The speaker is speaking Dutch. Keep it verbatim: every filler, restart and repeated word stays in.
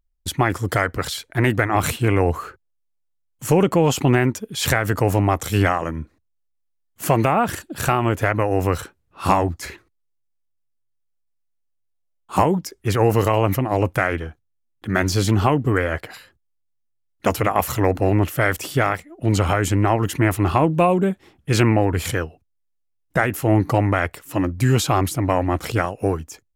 is Michael Kuipers en ik ben archeoloog. Voor de correspondent schrijf ik over materialen. Vandaag gaan we het hebben over hout. Hout is overal en van alle tijden. De mens is een houtbewerker. Dat we de afgelopen honderdvijftig jaar onze huizen nauwelijks meer van hout bouwden, is een modegril. Tijd voor een comeback van het duurzaamste bouwmateriaal ooit,